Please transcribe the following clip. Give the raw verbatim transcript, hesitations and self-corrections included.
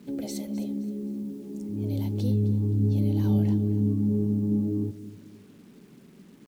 presente, en el aquí y en el ahora.